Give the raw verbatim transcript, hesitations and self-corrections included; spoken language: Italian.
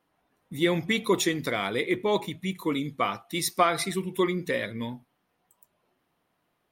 Vi è un picco centrale e pochi piccoli impatti sparsi su tutto l'interno.